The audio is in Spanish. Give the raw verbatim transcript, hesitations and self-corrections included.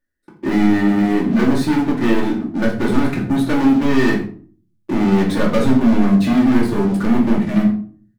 Eh, luego siento que las personas que justamente eh, se la pasan como en chismes o buscando conflicto,